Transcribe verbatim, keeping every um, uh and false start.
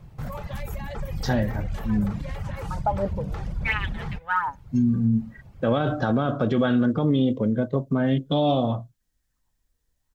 ใช่ครับอืมมันต้องมีผลยากนะถึงว่าอืมแต่ว่าถามว่าปัจจุบันมันก็มีผลกระทบไหมก็